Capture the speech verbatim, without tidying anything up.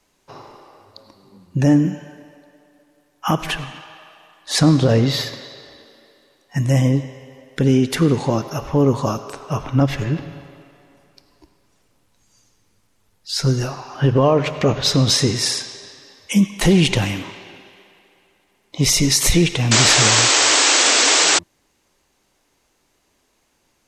then up to sunrise, and then pray two rakat or four rakat of nafil. So the reward Prophet says, in three times, he says three times this word.